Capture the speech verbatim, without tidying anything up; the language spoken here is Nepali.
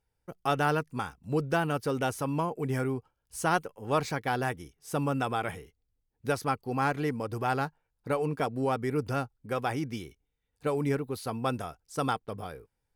अदालतमा मुद्दा नचल्दासम्म उनीहरू सात वर्षका लागि सम्बन्धमा रहे, जसमा कुमारले मधुबाला र उनका बुबाविरुद्ध गवाही दिए र उनीहरूको सम्बन्ध समाप्त भयो।